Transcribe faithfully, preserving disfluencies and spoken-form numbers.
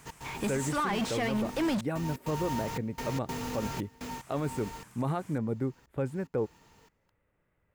Servicing ꯇꯧꯅꯕ ꯌꯥꯝꯅ ꯐꯕ ꯃꯦꯀꯥꯅꯤꯛ ꯑꯃ ꯐꯪꯈꯤ, ꯑꯃꯁꯨꯡ ꯃꯍꯥꯛꯅ ꯃꯗꯨ ꯐꯖꯅ ꯇꯧ